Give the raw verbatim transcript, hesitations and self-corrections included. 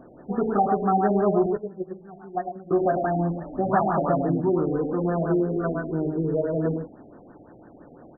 कुछ profit margin का video जितना लाइक दो कर पाएंगे वो काम आप बिल्कुल है। तो मैं अभी